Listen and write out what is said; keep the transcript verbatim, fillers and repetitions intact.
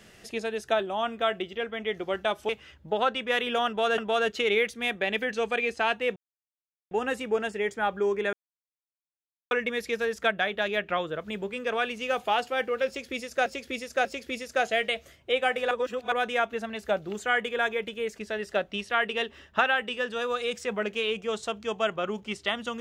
इसके साथ इसका लॉन का डिजिटल प्रिंटेड दुपट्टा, बहुत ही प्यारी लॉन, बहुत बहुत अच्छे रेट्स में, बेनिफिट्स ऑफर के साथ है, बोनस ही बोनस रेट्स में आप लोगों के लिए क्वालिटी में। इसके साथ इसका डाइट आ गया ट्राउजर, अपनी बुकिंग करवा लीजिएगा fast fire. Total six pieces का सिक्स पीसेस का सिक्स पीसेस का सेट है। एक आर्टिकल आपको शुरू करवा दिया आपके सामने, इसका दूसरा आर्टिकल आ गया, ठीक है। इसके साथ इसका तीसरा आर्टिकल, हर आर्टिकल जो है वो एक से बढ़ के एक, सबके ऊपर बरूक की स्टैम्प्स होंगे।